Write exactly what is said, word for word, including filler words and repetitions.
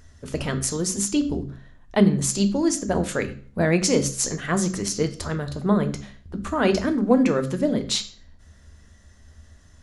of the council is the steeple, and in the steeple is the belfry, where exists, and has existed time out of mind, the pride and wonder of the village.